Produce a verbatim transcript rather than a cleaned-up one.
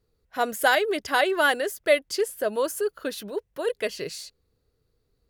ہمسایہ مٹھایہ وانس پیٹھ چھ سموسُک خوشبو پُرکشش۔